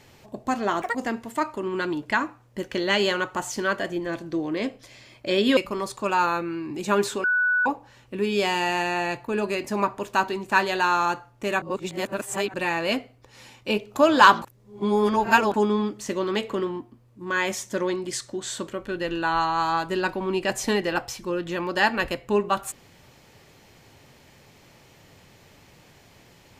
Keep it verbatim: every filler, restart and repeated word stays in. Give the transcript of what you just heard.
Ho parlato poco tempo fa con un'amica, perché lei è un'appassionata di Nardone e io conosco la, diciamo, il suo e lui è quello che insomma ha portato in Italia la terapia assai breve e collabora con un, secondo me, con un maestro indiscusso proprio della, della comunicazione e della psicologia moderna, che è Paul Watzlawick.